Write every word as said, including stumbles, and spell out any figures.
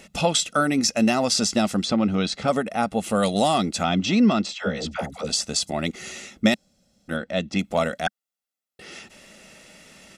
post-earnings analysis now from someone who has covered Apple for a long time. Gene Munster is back with us this morning, manager at Deepwater Asset.